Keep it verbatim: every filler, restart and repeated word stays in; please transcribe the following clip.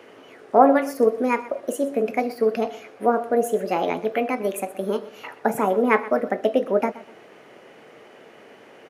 All over suit में आपको इसी प्रिंट का जो सूट है वो आपको रिसीव हो जाएगा। ये प्रिंट आप देख सकते हैं और साइड में आपको दुपट्टे पे गोटा